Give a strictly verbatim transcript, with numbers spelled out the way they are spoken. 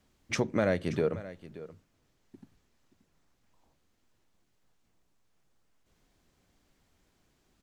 Çok merak ediyorum.